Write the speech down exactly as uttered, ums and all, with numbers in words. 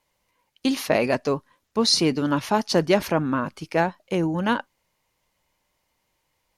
Il fegato possiede una faccia diaframmatica e una